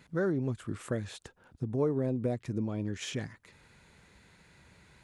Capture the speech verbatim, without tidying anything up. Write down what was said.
Very much refreshed, the boy ran back to the miner's shack.